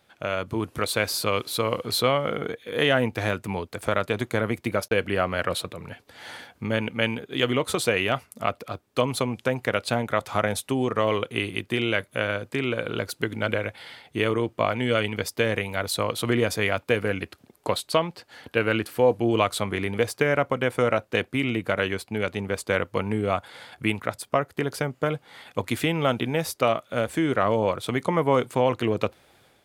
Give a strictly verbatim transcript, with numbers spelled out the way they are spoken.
uh, budprocess så, så, så är jag inte helt emot det. För att jag tycker det viktigaste är att bli av med Rosatom nu. Men, men jag vill också säga att, att de som tänker att kärnkraft har en stor roll i, i tillägg, uh, tilläggsbyggnader i Europa, nya investeringar, så, så vill jag säga att det är väldigt kostsamt. Det är väldigt få bolag som vill investera på det för att det är billigare just nu att investera på nya vindkraftspark till exempel. Och i Finland i nästa uh, fyra år, så vi kommer få Olkiluoto